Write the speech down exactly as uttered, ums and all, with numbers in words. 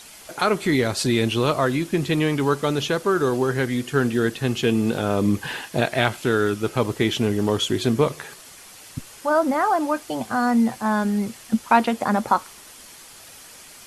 Out of curiosity, Angela, are you continuing to work on The Shepherd, or where have you turned your attention um, after the publication of your most recent book? Well, now I'm working on um, a project on Apocalypse.